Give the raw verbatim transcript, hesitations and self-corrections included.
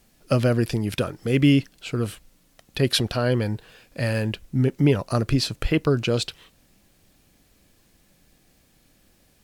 of everything you've done. Maybe sort of take some time and, and, you know, on a piece of paper, just